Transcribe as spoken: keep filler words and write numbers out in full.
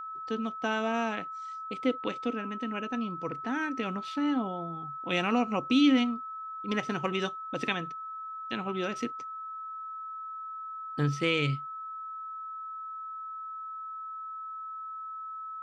entonces no estaba, este puesto realmente no era tan importante, o no sé, o, o ya no lo, lo piden. Y mira, se nos olvidó, básicamente. Se nos olvidó decirte. Entonces,